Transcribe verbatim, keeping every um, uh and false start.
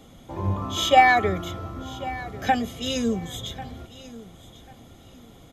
shattered, confused,